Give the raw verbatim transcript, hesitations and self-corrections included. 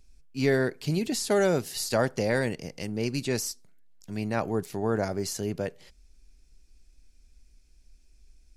you're, can you just sort of start there and, and maybe just, I mean, not word for word, obviously, but